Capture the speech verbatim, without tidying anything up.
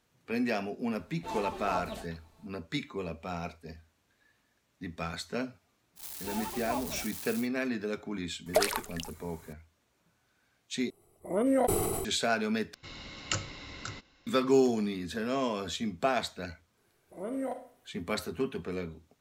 prendiamo una piccola parte, una piccola parte di pasta e la mettiamo sui terminali della coulisse. Vedete quanta poca? Sì, è necessario mettere i vagoni, cioè no, si impasta, si impasta tutto per la